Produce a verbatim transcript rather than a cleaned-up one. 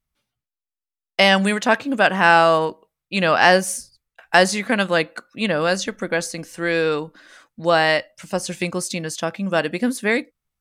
And we were talking about how, you know, as as you're kind of like, you know, as you're progressing through what Professor Finkelstein is talking about, it becomes very